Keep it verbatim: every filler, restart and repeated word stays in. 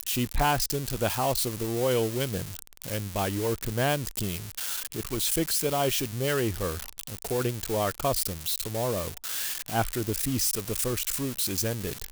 She passed into the house of the royal women, and by your command, king, it was fixed that I should marry her, according to our customs, tomorrow, after the feast of the first fruits is ended.